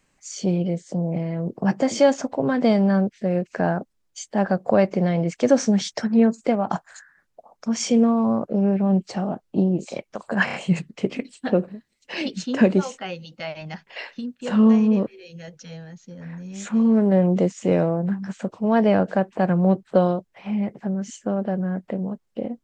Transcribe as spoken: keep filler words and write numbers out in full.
しいですね。私はそこまでなんというか、舌が肥えてないんですけど、その人によっては、あ、今年のウーロン茶はいいねとか言ってる人が一品評人し、会みたいな、品評会レそう、ベルになっちゃいますよね。そうなんですよ。なんかそこまで分かったらもっと、ね、楽しそうだなって思って。